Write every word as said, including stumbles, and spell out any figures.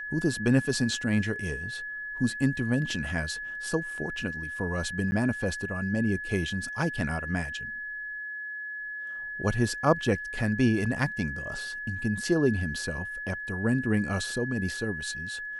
who this beneficent stranger is, whose intervention has, so fortunately for us, been manifested on many occasions, I cannot imagine. What his object can be in acting thus, in concealing himself after rendering us so many services,